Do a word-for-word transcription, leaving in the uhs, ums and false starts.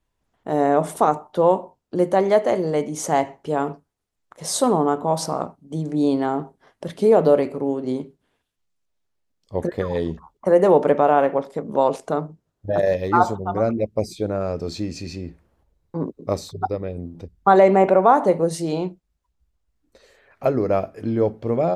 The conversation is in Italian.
Eh, ho fatto le tagliatelle di seppia, che sono una cosa divina, perché io adoro i crudi. Te le Ok. devo, te le devo preparare qualche volta. A te Eh, io sono un piacciono? grande appassionato, sì, sì, sì, Mm. assolutamente. Ma le hai mai provate così? Allora, le ho provate.